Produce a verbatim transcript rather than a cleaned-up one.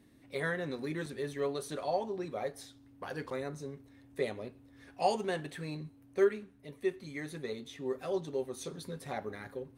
Aaron and the leaders of Israel listed all the Levites by their clans and family, all the men between thirty and fifty years of age who were eligible for service in the tabernacle,